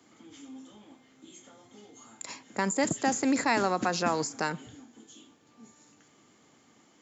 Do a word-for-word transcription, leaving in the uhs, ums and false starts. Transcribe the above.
концерт стаса михайлова пожалуйста